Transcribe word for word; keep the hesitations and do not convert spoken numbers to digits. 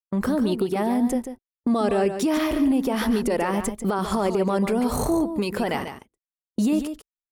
آنها میگویند ما را گرم نگه می‌دارد و حالمان را خوب می‌کند. یک